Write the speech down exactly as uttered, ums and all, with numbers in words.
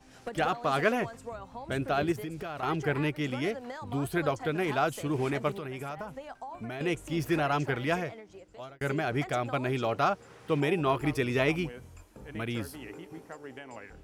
क्या आप पागल हैं? पैंतालीस दिन का आराम करने के लिए दूसरे डॉक्टर ने इलाज शुरू होने पर तो नहीं कहा था। मैंने इक्कीस दिन आराम कर लिया है और अगर मैं अभी काम पर नहीं लौटा तो मेरी नौकरी चली जाएगी। मरीज